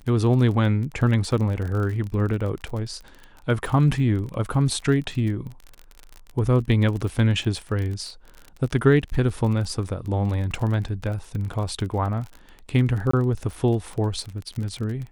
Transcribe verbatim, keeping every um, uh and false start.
It was only when, turning suddenly to her, he blurted out twice, "I've come to you, I've come straight to you," without being able to finish his phrase, that the great pitifulness of that lonely and tormented death in Costaguana came to her with the full force of its misery.